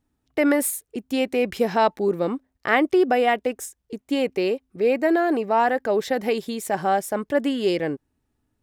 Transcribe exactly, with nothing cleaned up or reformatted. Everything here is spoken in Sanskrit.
टिमिस् इत्येतेभ्यः पूर्वं याण्टीबयाटिक्स् इत्येते वेदनानिवारकौषधैः सह संप्रदीयेरन्।